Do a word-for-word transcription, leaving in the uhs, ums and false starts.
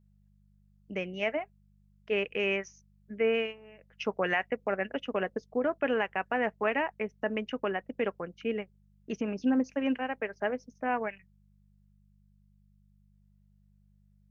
de nieve, que es de chocolate por dentro, chocolate oscuro, pero la capa de afuera es también chocolate, pero con chile. Y se me hizo una mezcla bien rara, pero sabes, estaba buena.